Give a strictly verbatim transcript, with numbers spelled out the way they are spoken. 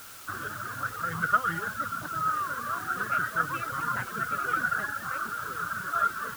know, yeah.